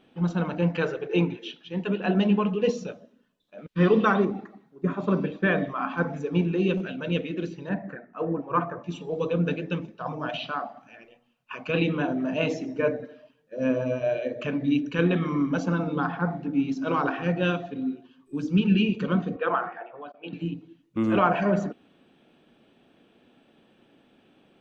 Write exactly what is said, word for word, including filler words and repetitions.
مثلا مكان كذا بالانجلش، عشان انت بالالماني برضو لسه مش هيرد عليك. ودي حصلت بالفعل مع حد زميل ليا في المانيا بيدرس هناك، كان اول ما راح كان في صعوبه جامده جدا في التعامل مع الشعب، يعني حكى لي مقاسي بجد. آه كان بيتكلم مثلا مع حد بيساله على حاجه في ال... وزميل ليه كمان في الجامعه، يعني هو زميل ليه بيساله على حاجه بس